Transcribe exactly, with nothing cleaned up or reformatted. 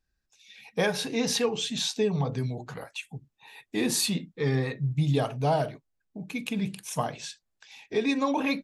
Esse é o sistema democrático. Esse é, bilhardário, o que, que ele faz? Ele não requer